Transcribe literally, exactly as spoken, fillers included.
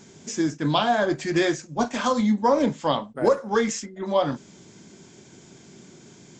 Is that my attitude is, what the hell are you running from? Right. What race are you running from?